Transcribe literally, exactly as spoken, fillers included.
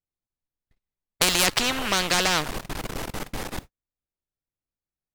Eliakim Mangala.